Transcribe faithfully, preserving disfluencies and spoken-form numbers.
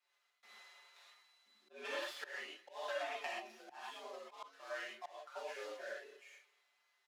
The Ministry also maintains the National Repository of Cultural Heritage.